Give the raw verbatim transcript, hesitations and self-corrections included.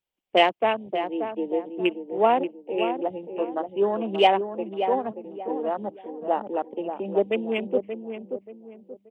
tratando de, de desvirtuar eh, las informaciones y a las personas que nos programan la, la prensa independiente,